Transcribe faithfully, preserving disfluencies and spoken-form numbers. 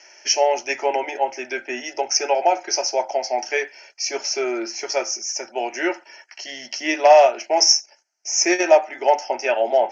échanges d'économie entre les deux pays. Donc c'est normal que ça soit concentré sur ce sur cette, cette bordure qui qui est là, je pense, c'est la plus grande frontière au monde.